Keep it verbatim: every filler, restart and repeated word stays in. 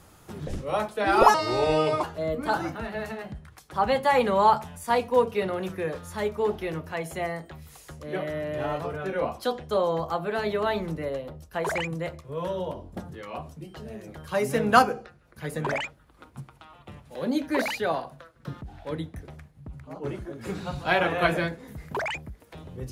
うわ、来たよ。えー、た食べたいのは最高級のお肉、最高級の海鮮。えー、ちょっと油弱いんで海鮮で。海鮮ラブ、海鮮で。お肉っしょ。お肉。お肉。あやらの海鮮。